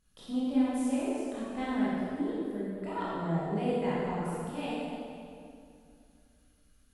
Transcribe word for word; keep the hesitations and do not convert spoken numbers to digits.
Came downstairs, I found I clean forgot where I laid that box of cake.